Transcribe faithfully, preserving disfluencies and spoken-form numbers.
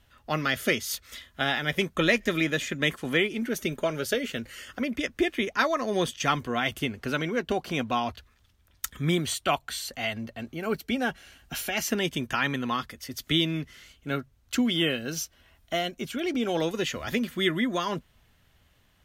on my face. Uh, and I think collectively this should make for very interesting conversation. I mean, Petri, I want to almost jump right in because, I mean, we're talking about meme stocks and, and you know, it's been a, a fascinating time in the markets. It's been, you know, two years and it's really been all over the show. I think if we rewound